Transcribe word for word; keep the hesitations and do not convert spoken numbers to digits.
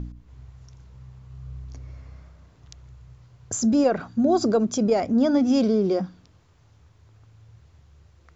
сбер мозгом тебя не наделили